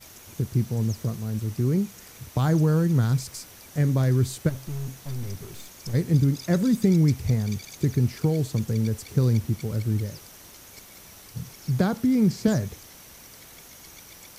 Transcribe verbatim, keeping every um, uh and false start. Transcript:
the people on the front lines are doing by wearing masks and by respecting our neighbors, right? And doing everything we can to control something that's killing people every day. That being said,